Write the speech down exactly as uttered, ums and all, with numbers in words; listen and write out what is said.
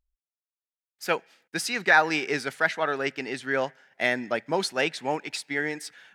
So the Sea of Galilee is a freshwater lake in Israel, and like most lakes, won't experience